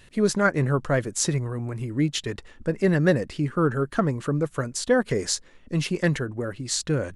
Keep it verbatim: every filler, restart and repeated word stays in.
He was not in her private sitting room when he reached it, but in a minute he heard her coming from the front staircase, and she entered where he stood.